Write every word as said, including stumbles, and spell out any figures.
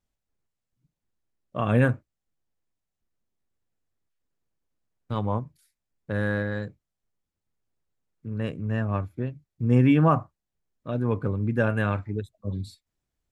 Aynen. Tamam. Ee, ne, ne harfi? Neriman. Hadi bakalım bir daha ne harfiyle sorarız.